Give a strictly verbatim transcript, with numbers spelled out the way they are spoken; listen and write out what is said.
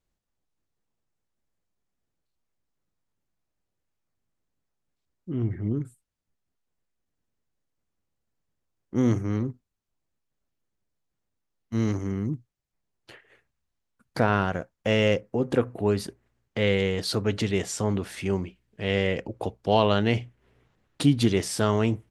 Uhum, uhum, uhum. Cara, é outra coisa é sobre a direção do filme. É o Coppola, né? Que direção, hein?